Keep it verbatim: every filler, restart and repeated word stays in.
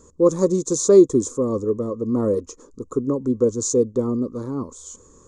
What had he to say to his father about the marriage that could not be better said down at the house?